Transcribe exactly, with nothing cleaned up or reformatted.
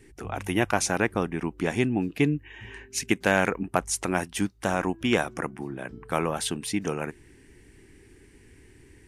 Itu artinya kasarnya kalau dirupiahin mungkin sekitar empat setengah juta rupiah per bulan kalau asumsi dolar